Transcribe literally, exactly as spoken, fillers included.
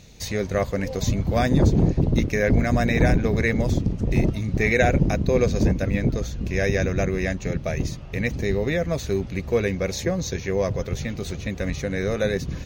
Ha sido el trabajo en estos cinco años y que de alguna manera logremos eh, integrar a todos los asentamientos que hay a lo largo y ancho del país. En este gobierno se duplicó la inversión, se llevó a cuatrocientos ochenta millones de dólares